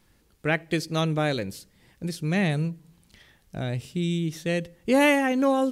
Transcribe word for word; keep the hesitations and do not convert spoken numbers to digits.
practice non-violence. And this man, uh, he said, yeah, yeah, I know all